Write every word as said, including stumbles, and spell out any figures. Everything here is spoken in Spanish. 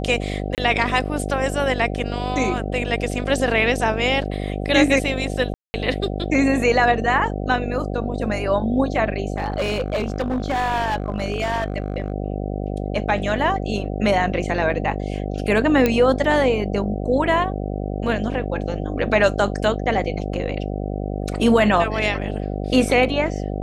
que de la caja justo eso de la que no, sí. de la que siempre se regresa a ver. Creo sí, que sí. sí he visto el trailer. Sí, sí, sí, la verdad, a mí me gustó mucho, me dio mucha risa. Eh, he visto mucha comedia de, de, española y me dan risa, la verdad. Creo que me vi otra de, de un cura, bueno, no recuerdo el nombre, pero Tok Tok te la tienes que ver. Y bueno, la voy a ver. ¿Y series?